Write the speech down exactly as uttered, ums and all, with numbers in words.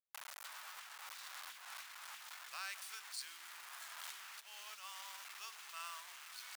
like the dew poured on the mount.